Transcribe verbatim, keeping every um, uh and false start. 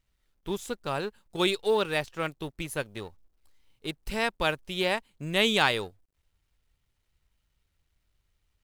तुस कल्ल कोई होर रैस्टोरैंट तुप्पी सकदे ओ। इत्थै परतियै नेईं आएओ।